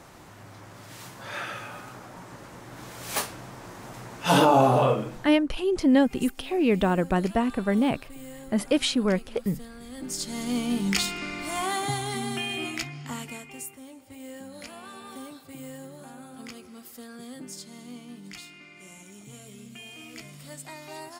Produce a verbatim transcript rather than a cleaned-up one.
I am pained to note that you carry your daughter by the back of her neck, as if she were a kitten.